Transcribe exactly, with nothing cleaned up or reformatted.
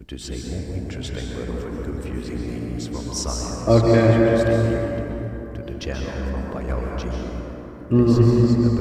To say more interesting but often confusing things from science okay. to the channel from biology. Mm-hmm. This is